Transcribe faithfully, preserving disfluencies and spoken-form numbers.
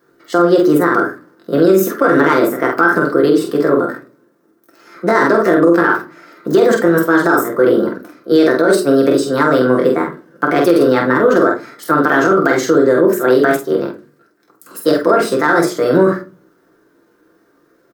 шел едкий запах, и мне до сих пор нравится, как пахнут курильщики трубок. Да, доктор был прав. Дедушка наслаждался курением, и это точно не причиняло ему вреда, пока тетя не обнаружила, что он прожег большую дыру в своей постели. С тех пор считалось, что ему